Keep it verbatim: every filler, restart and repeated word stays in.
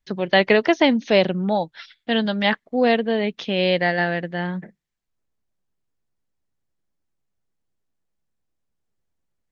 soportar. Creo que se enfermó, pero no me acuerdo de qué era, la verdad.